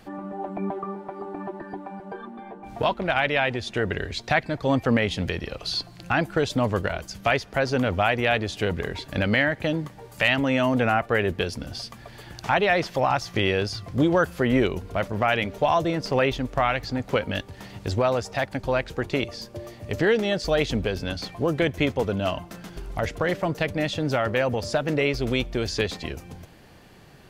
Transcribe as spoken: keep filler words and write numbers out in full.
Welcome to I D I Distributors, Technical Information Videos. I'm Chris Novogratz, Vice President of I D I Distributors, an American, family-owned and operated business. I D I's philosophy is, we work for you by providing quality installation products and equipment, as well as technical expertise. If you're in the installation business, we're good people to know. Our spray foam technicians are available seven days a week to assist you.